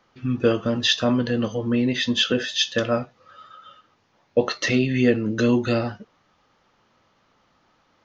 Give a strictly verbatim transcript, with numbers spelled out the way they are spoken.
Siebenbürgern stammenden rumänischen Schriftsteller Octavian Goga.